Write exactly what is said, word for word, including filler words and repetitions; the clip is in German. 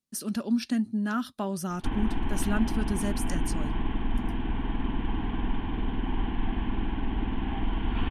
ist unter Umständen Nachbausaatgut, das Landwirte selbst erzeugen.